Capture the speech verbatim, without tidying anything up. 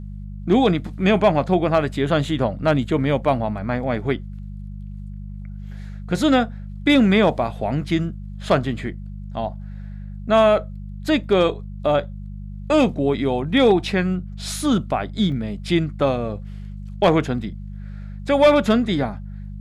如果你没有办法透过它的结算系统，那你就没有办法买卖外汇。可是呢，并没有把黄金算进去。哦，那这个呃，俄国有六千四百亿美金的外汇存底，这外汇存底啊，